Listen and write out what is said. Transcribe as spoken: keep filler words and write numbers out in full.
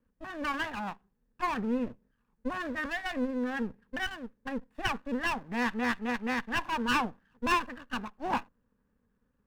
มึงโดนไล่ออกก็ดีมึงจะไม่ได้มีเงินไม่ต้องไปเที่ยวกินเหล้าแดกแดกแดกแดกแล้วก็เมาบ้าจะก็กลับมาอ้วก